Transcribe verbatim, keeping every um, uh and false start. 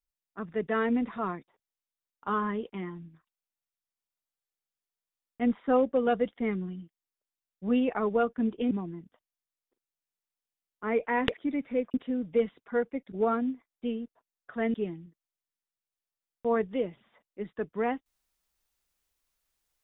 of the diamond heart, I am. And so, beloved family, we are welcomed in a moment. I ask you to take to this perfect one deep cleansing, for this is the breath